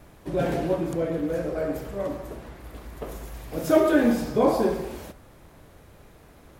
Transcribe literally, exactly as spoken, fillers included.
Like what is where where the light is from. But sometimes gossip